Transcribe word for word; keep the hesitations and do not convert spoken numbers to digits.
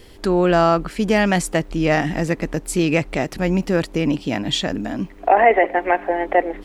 Tólag figyelmezteti-e ezeket a cégeket, vagy mi történik ilyen esetben? A helyzetnek megfelelően természetesen